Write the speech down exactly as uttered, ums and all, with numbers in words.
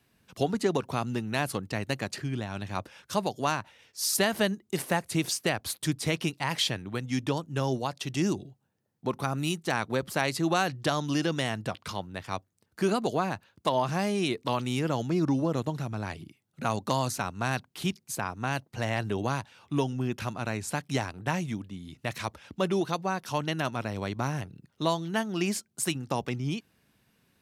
ผมไปเจอบทความหนึ่งน่าสนใจตั้งแต่ชื่อแล้วนะครับเขาบอกว่า seven effective steps to taking action when you don't know what to do บทความนี้จากเว็บไซต์ชื่อว่า dumb little man dot com นะครับคือเขาบอกว่าต่อให้ตอนนี้เราไม่รู้ว่าเราต้องทำอะไรเราก็สามารถคิดสามารถแพลนหรือว่าลงมือทำอะไรสักอย่างได้อยู่ดีนะครับมาดูครับว่าเขาแนะนำอะไรไว้บ้างลองนั่งลิสต์สิ่งต่อไปนี้